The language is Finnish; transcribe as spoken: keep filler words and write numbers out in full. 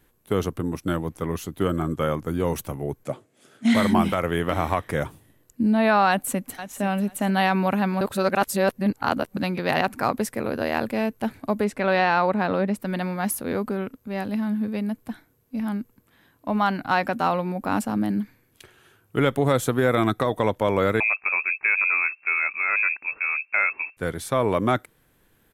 työsopimusneuvotteluissa työnantajalta joustavuutta varmaan tarvii vähän hakea. No joo, että sit, se on sitten sen ajan murhe, mutta ajattelut kuitenkin vielä jatkaa opiskeluita jälkeen, että opiskeluja ja urheilun yhdistäminen mun mielestä sujuu kyllä vielä ihan hyvin, että ihan oman aikataulun mukaan saa mennä. Yle Puheessa vieraana kaukalopallo ja Teeri Salla Mäki.